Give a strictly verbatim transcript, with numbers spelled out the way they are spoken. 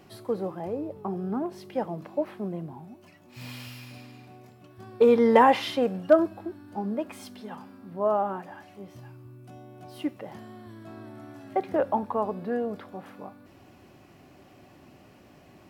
jusqu'aux oreilles en inspirant profondément et lâchez d'un coup en expirant. Voilà, c'est ça. Super. Faites-le encore deux ou trois fois.